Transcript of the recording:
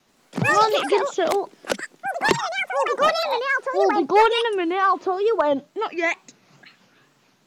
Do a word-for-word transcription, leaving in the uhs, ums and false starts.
Run, it didn't set up. Well, go in a minute, I'll tell you when. Go in a minute, I'll tell you when. Not yet.